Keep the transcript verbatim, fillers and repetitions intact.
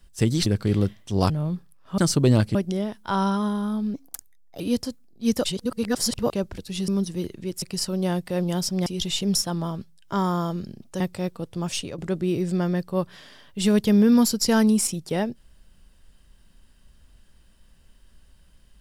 Cítíš takovýhle tlak no. na sobě nějaký? Hodně a je to, je to protože moc věci jsou nějaké, měla jsem nějaký řeším sama a tak jako tmavší období i v mém jako životě mimo sociální sítě.